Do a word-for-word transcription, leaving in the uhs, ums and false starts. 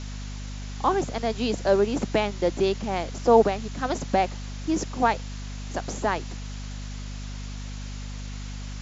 All his energy is already spent in the daycare, so when he comes back, he's quite subside.